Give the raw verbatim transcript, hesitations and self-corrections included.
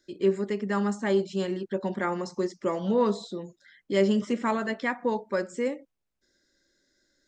Eu vou ter que dar uma saidinha ali pra comprar umas coisas pro almoço e a gente se fala daqui a pouco, pode ser?